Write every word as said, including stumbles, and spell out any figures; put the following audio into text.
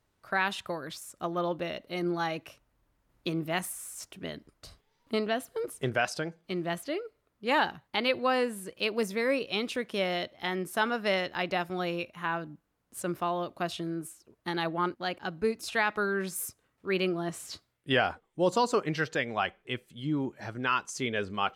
crash course a little bit in like investment. Investments? Investing? Investing? Yeah. And it was it was very intricate, and some of it I definitely had some follow-up questions, and I want like a bootstrapper's reading list. Yeah. Well, it's also interesting, like if you have not seen as much